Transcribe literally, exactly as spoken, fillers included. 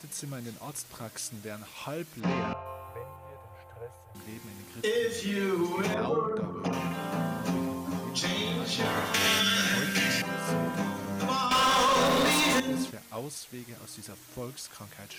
Wartezimmer in den Arztpraxen wären halb leer, wenn wir den Stress im Leben in den Griff kriegen. Genau darüber. Was für Auswege aus dieser Volkskrankheit